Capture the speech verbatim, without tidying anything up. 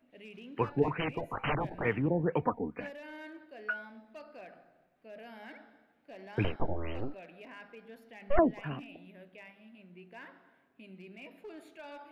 Poslouchej to a čarobné výrazy opakujte. करण कलम पकड़, करण कलम पकड़। यहाँ पे जो स्टैंडर्ड लाइन है यह क्या है हिंदी का, हिंदी में फुल स्टॉप